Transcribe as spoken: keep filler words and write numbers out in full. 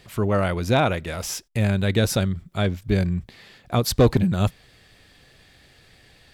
for where I was at, I guess. And I guess I'm I've been outspoken enough.